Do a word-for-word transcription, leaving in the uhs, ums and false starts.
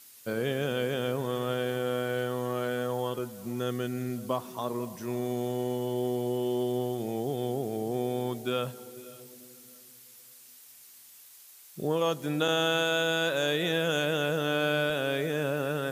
وردنا من بحر جوده وردنا